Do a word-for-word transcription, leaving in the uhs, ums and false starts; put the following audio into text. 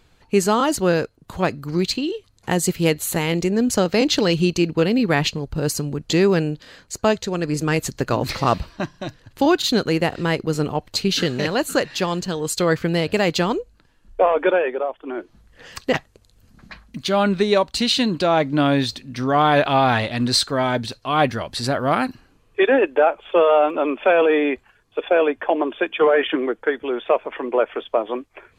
His eyes were quite gritty, as if he had sand in them. So eventually he did what any rational person would do and spoke to one of his mates at the golf club. Fortunately, that mate was an optician. Now, let's let John tell the story from there. G'day, John. Oh, g'day. Good afternoon. Now, John, the optician diagnosed dry eye and describes eye drops. Is that right? He did. That's uh, and fairly, it's a fairly common situation with people who suffer from blepharospasm.